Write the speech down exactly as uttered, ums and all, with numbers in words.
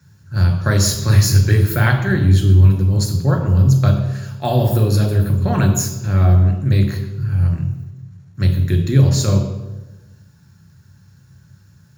Uh, price plays a big factor, usually one of the most important ones, but all of those other components um, make um, make a good deal. So